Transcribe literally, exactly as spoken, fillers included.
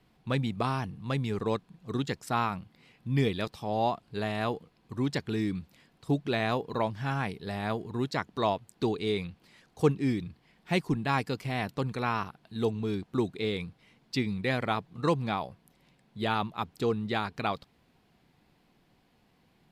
ไม่มีบ้านไม่มีรถรู้จักสร้างเหนื่อยแล้วท้อแล้วรู้จักลืมทุกข์แล้วร้องไห้แล้วรู้จักปลอบตัวเองคนอื่นให้คุณได้ก็แค่ต้นกล้าลงมือปลูกเองจึงได้รับร่มเงายามอับจนอย่ากล่า